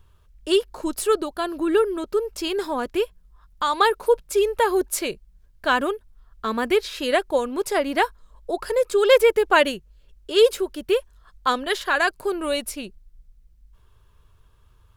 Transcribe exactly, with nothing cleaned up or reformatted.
এই খুচরো দোকানগুলোর নতুন চেন হওয়াতে আমার খুব চিন্তা হচ্ছে কারণ আমাদের সেরা কর্মচারীরা ওখানে চলে যেতে পারে, এই ঝুঁকিতে আমরা সারাক্ষণ রয়েছি।